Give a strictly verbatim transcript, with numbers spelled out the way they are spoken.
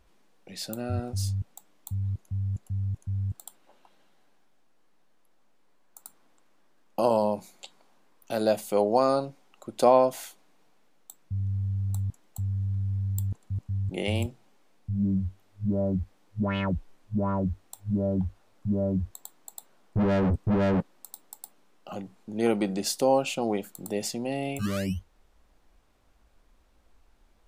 Resonance. آه ال اف وان کوتاف گین a little bit distortion with decimate.